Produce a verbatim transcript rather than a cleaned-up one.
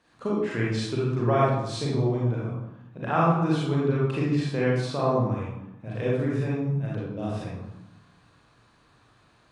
Coat Tree stood at the right of the single window, and out of this window Kitty stared solemnly at everything and at nothing.